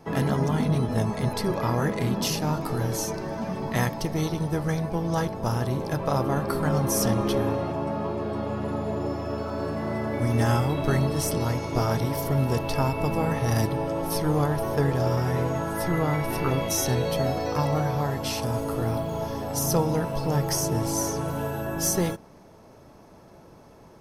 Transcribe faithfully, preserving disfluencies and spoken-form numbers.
and aligning them into our eight chakras, activating the rainbow light body above our crown center. We now bring this light body from the top of our head through our third eye, through our throat center, our heart chakra, solar plexus, sacral